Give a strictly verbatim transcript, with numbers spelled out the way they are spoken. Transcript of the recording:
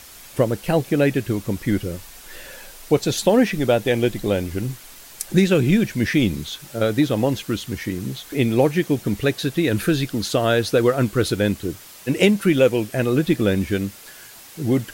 from a calculator to a computer. What's astonishing about the analytical engine, these are huge machines. Uh, these are monstrous machines. In logical complexity and physical size, they were unprecedented. An entry-level analytical engine would